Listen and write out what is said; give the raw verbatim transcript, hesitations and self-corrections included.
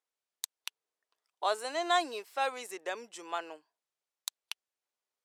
Ɔdze ne nan nyimfa ridzi dɛm dwuma no.